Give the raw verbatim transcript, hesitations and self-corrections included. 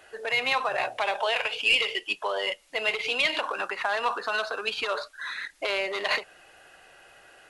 el premio para, para poder recibir ese tipo de, de merecimientos con lo que sabemos que son los servicios eh, de las